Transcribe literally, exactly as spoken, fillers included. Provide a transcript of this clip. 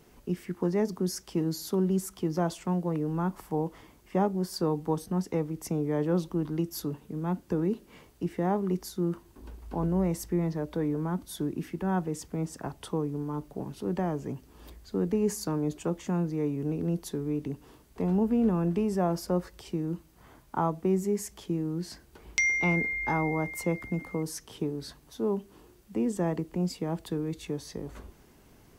If you possess good skills, solid skills, that's strong one, you mark four. If you have good soul, but not everything, you are just good little, you mark three. If you have little or no experience at all, you mark two. If you don't have experience at all, you mark one. So that's it. So these some instructions here you need, need to read it. Then moving on, these are soft skills, our basic skills, and our technical skills. So these are the things you have to reach yourself.